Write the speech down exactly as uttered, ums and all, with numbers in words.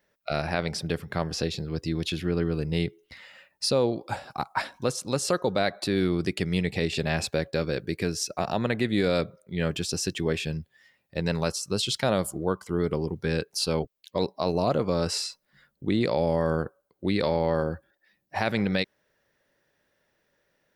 uh, having some different conversations with you, which is really, really neat. So uh, let's let's circle back to the communication aspect of it, because I'm going to give you a you know just a situation, and then let's let's just kind of work through it a little bit. So a, a lot of us, we are we are having to make